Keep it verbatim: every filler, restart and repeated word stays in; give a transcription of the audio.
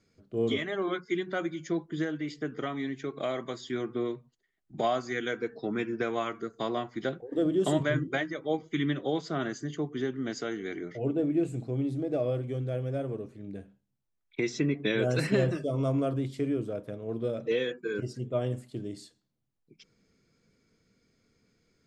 Doğru. Genel olarak film tabii ki çok güzeldi. İşte dram yönü çok ağır basıyordu. Bazı yerlerde komedi de vardı falan filan. Orada biliyorsun Ama ben bence o filmin o sahnesinde çok güzel bir mesaj veriyor. orada biliyorsun komünizme de ağır göndermeler var o filmde. Kesinlikle evet. Yani siyasi anlamlarda içeriyor zaten. Orada Evet, evet. kesinlikle aynı fikirdeyiz.